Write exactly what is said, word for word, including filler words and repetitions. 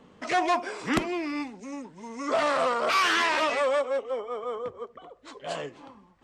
Kafam.